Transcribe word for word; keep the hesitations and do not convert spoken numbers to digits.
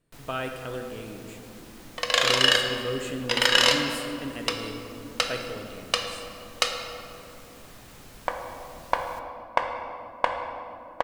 by Keller Gage. Today's devotion was produced and edited by Keller Gage.